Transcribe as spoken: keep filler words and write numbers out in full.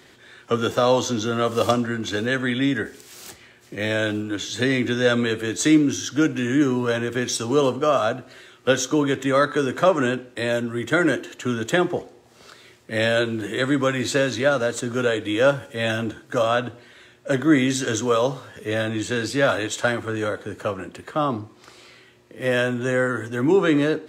of the thousands and of the hundreds and every leader, and saying to them, if it seems good to you and if it's the will of God, let's go get the Ark of the Covenant and return it to the temple. And everybody says, yeah, that's a good idea. And God agrees as well. And he says, yeah, it's time for the Ark of the Covenant to come. And they're they're moving it,